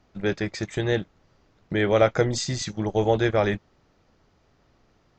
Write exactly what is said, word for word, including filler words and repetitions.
devait être exceptionnel. Mais voilà, comme ici, si vous le revendez vers les